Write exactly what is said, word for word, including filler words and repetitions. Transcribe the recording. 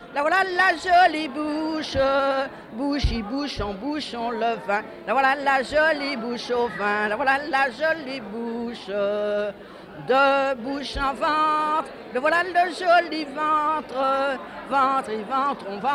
La voilà la jolie bouche, bouche, bouchon, bouchon le vin. La voilà la jolie bouche au vin, la voilà la jolie bouche. De bouche en ventre, le voilà le joli ventre, ventre et ventre, on va.